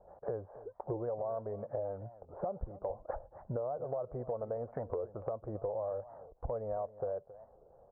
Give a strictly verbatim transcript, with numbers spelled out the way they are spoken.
is really alarming, and some people, not a lot of people in the mainstream push, but some people are pointing out that